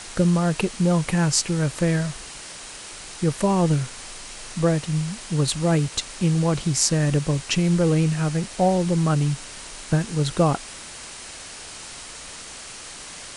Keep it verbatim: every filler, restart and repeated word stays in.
The Market Milcaster Affair. Your father, Breton, was right in what he said about Chamberlain having all the money that was got.